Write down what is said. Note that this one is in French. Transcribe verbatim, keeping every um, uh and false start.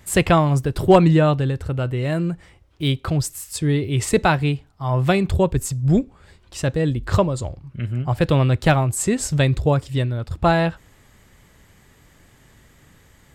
séquence de trois milliards de lettres d'A D N est constituée et séparée en vingt-trois petits bouts qui s'appellent les chromosomes. Mm-hmm. En fait, on en a quarante-six, vingt-trois qui viennent de notre père,